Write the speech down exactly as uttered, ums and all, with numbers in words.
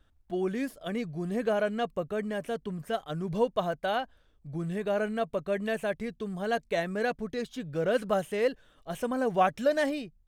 Police आणि गुन्हेगारांना पकडण्याचा तुमचा अनुभव पाहता, गुन्हेगारांना पकडण्यासाठी तुम्हाला कॅमेरा फुटेजची गरज भासेल असं मला वाटलं नाही.